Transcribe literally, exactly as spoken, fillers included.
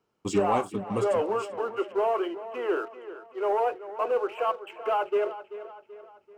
Was your yeah, wife with mustard? No, we're, we're defrauding deer. You know what? I'll never shop at your goddamn